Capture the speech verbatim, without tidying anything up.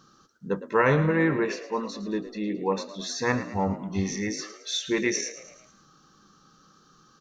The primary responsibility was to send home diseased Swedish